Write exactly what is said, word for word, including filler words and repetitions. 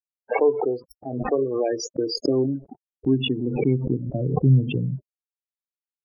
focus and polarize the stone, which is located by imaging.